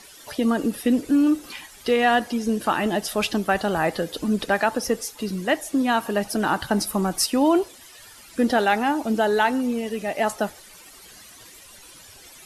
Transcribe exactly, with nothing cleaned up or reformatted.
auch jemanden finden, der diesen Verein als Vorstand weiterleitet. Und da gab es jetzt diesem letzten Jahr vielleicht so eine Art Transformation. Günter Langer, unser langjähriger erster